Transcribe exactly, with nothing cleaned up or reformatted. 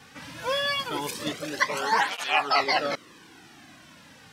Fell asleep in the car.